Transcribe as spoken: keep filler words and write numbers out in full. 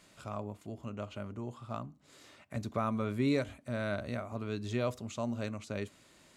gehouden. Volgende dag zijn we doorgegaan. En toen kwamen we weer, uh, ja, hadden we dezelfde omstandigheden nog steeds.